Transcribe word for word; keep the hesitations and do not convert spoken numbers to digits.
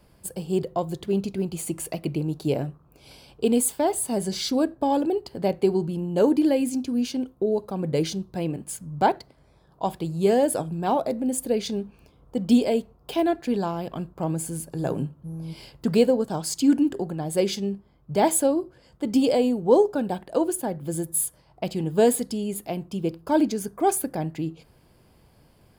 ahead of the twenty twenty-six academic year. N S F A S has assured Parliament that there will be no delays in tuition or accommodation payments, but after years of maladministration, the D A cannot rely on promises alone. Mm. Together with our student organisation, DASO, the D A will conduct oversight visits at universities and T V E T colleges across the country